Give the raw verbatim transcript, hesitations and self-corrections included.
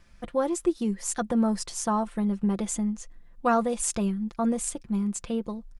But what is the use of the most sovereign of medicines, while they stand on the sick man's table?